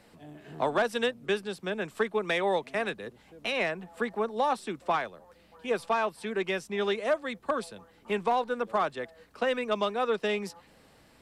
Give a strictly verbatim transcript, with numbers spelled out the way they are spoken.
A resident businessman and frequent mayoral candidate and frequent lawsuit filer. He has filed suit against nearly every person involved in the project, claiming, among other things,